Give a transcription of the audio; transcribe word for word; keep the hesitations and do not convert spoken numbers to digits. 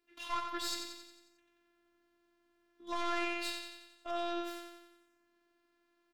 hypocrisy, light of